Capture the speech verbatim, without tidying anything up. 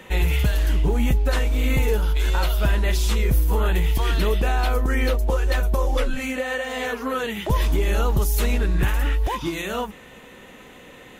Who you think he is? I find that shit funny. No diarrhea, but that boy will leave that ass running. You ever seen a nine? You ever